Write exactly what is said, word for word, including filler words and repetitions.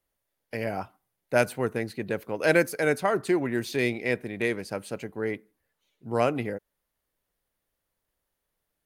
Yeah, that's where things get difficult, and it's and it's hard too when you're seeing Anthony Davis have such a great run here.